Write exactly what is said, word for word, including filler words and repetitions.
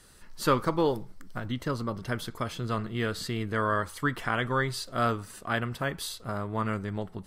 So a couple uh, details about the types of questions on the E O C. There are three categories of item types. Uh, one are the multiple